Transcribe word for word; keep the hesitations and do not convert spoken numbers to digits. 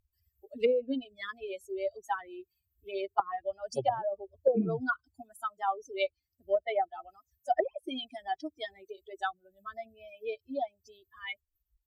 လေလွင့်နေများနေတယ်ဆိုတဲ့ဥစ္စာတွေလေပါတယ်ပေါ့နော်အဓိကတော့ဟိုအကုန်လုံးကအခွန်မဆောင်ကြဘူးဆိုတဲ့သဘောတက်ရောက်တာပေါ့နော်ဆိုတော့အဲ့ဒီအစီရင်ခံစာထုတ်ပြန်လိုက်တဲ့အတွက်ကြောင့်မလို့မြန်မာနိုင်ငံရဲ့ E I T I